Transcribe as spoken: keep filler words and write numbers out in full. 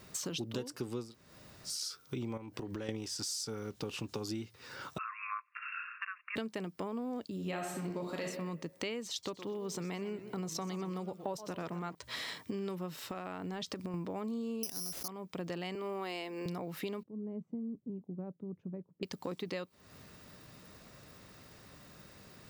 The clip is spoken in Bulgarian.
Също. От детска възраст имам проблеми с а, точно този те напълно и аз не го харесвам от дете, защото за мен анасона има много остър аромат. Но в а, нашите бомбони анасона определено е много фино поднесен и когато човек опита, който иде от